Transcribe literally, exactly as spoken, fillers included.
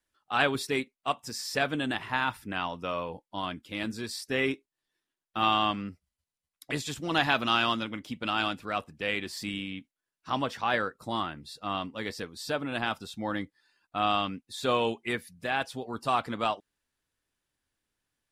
Iowa State up to seven and a half now, though, on Kansas State. Um, it's just one I have an eye on that I'm going to keep an eye on throughout the day to see how much higher it climbs. Um, like I said, it was seven and a half this morning. Um, so if that's what we're talking about,